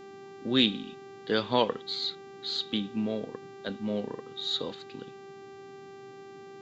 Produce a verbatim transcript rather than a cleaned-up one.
We, their hearts, speak more and more softly.